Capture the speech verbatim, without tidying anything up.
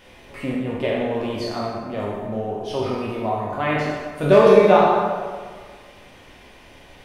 if you, you know, get more leads and, you know, more social media marketing clients. For those of you that